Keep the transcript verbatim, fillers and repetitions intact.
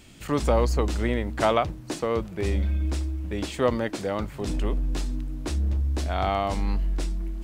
Fruits are also green in color, so they, they sure make their own food too. Um,